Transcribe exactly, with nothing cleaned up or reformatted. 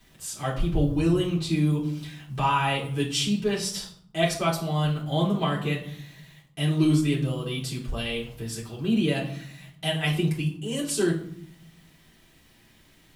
Are people willing to buy the cheapest Xbox One on the market and lose the ability to play physical media? And I think the answer